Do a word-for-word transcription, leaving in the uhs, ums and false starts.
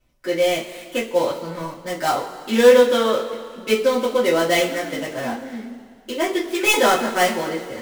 クで、結構その、なんか、いろいろと別のとこで話題になってたから、意外と知名度は高い方ですよ